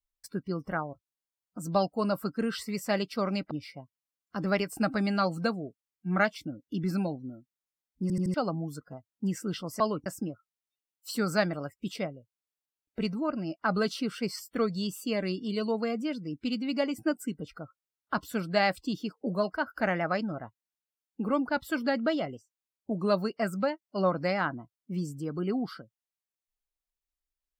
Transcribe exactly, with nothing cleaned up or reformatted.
— вступил траур. С балконов и крыш свисали черные пнища, а дворец напоминал вдову, мрачную и безмолвную. Не звучала музыка, не слышался полоть, а смех. Все замерло в печали. Придворные, облачившись в строгие серые и лиловые одежды, передвигались на цыпочках, обсуждая в тихих уголках короля Вайнора. Громко обсуждать боялись. У главы эс бэ, лорда Иоанна, везде были уши.